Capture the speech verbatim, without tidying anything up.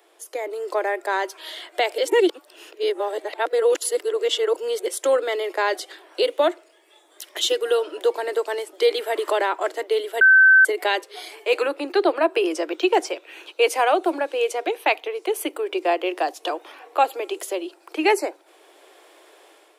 Scanning করার কাজ, package road স্টোরম্যানের কাজ, এরপর সেগুলো দোকানে দোকানে ডেলিভারি করা অর্থাৎ ডেলিভারি কাজ, এগুলো কিন্তু তোমরা পেয়ে যাবে। ঠিক আছে, এছাড়াও তোমরা পেয়ে যাবে ফ্যাক্টরিতে সিকিউরিটি গার্ডের কাজটাও কসমেটিক্সেরই। ঠিক আছে।